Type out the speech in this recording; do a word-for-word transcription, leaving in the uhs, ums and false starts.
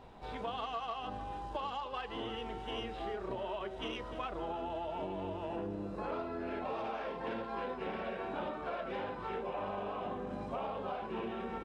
Половинки широких ворот. Раскрывайте теперь на столе чего.